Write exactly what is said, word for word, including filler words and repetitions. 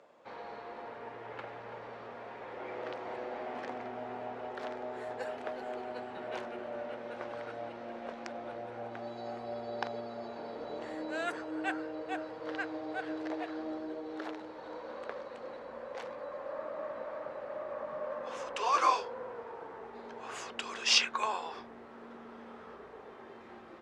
O futuro chegou.